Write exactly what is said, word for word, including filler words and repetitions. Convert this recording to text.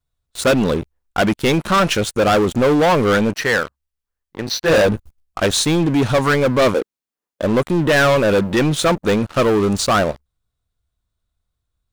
Suddenly, I became conscious that I was no longer in the chair. Instead, I seemed to be hovering above it, and looking down at a dim something huddled in silence.